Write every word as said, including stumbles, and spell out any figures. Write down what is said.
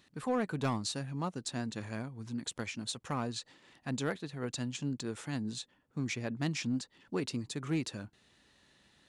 Before I could answer, her mother turned to her with an expression of surprise and directed her attention to the friends whom she had mentioned, waiting to greet her.